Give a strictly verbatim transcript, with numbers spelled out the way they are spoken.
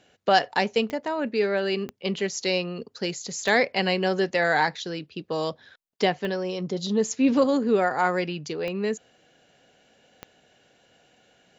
But I think that that would be a really interesting place to start. And I know that there are actually people, definitely Indigenous people, who are already doing this.